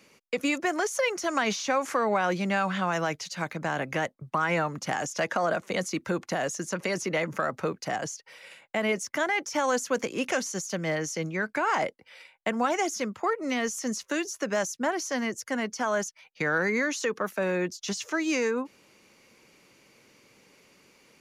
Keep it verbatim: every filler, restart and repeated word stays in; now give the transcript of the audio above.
If you've been listening to my show for a while, you know how I like to talk about a gut biome test. I call it a fancy poop test. It's a fancy name for a poop test. And it's going to tell us what the ecosystem is in your gut. And why that's important is since food's the best medicine, it's going to tell us, here are your superfoods just for you.